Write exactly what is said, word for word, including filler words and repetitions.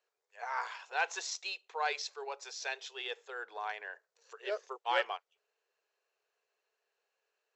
Ah, that's a steep price for what's essentially a third liner, for, yep, for my yep. money.